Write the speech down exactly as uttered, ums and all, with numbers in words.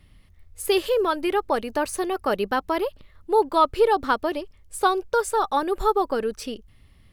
ସେହି ମନ୍ଦିର ପରିଦର୍ଶନ କରିବା ପରେ, ମୁଁ ଗଭୀର ଭାବରେ ସନ୍ତୋଷ ଅନୁଭବ କରୁଛି।